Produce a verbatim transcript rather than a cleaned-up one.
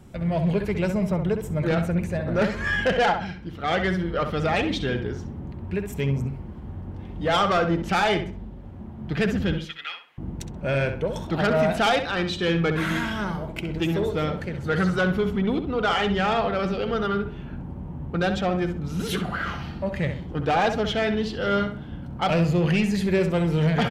Wenn wir auf dem Rückweg lassen uns noch blitzen, dann kann uns ja nichts ändern. Ja, die Frage ist, auf was er eingestellt ist. Blitzdingsen. Ja, aber die Zeit. Du kennst den Film nicht so genau? Äh, doch. Du kannst die Zeit einstellen bei diesem ah, okay, Ding. So, da. Okay, da kannst du sagen fünf Minuten oder ein Jahr oder was auch immer. Und dann schauen sie jetzt. Okay. Und da ist wahrscheinlich. Äh, ab also so riesig wie der ist, weil du so.